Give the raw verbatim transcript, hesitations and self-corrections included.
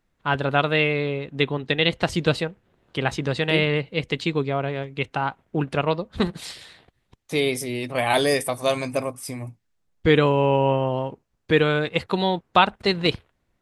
a tratar de, de contener esta situación, que la situación Sí, es este chico que ahora que está ultra roto, sí, sí, real, eh, está totalmente rotísimo. pero, pero es como parte de.